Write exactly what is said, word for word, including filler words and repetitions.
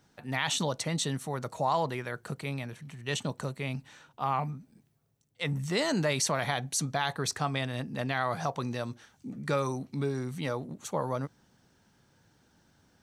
national attention for the quality of their cooking and the traditional cooking. Um, and then they sort of had some backers come in and, and now are helping them go move, you know, sort of run